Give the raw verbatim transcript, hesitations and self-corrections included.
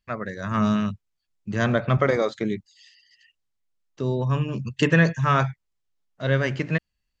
रखना पड़ेगा, हाँ। ध्यान रखना पड़ेगा उसके लिए। तो हम कितने, हाँ। अरे भाई कितने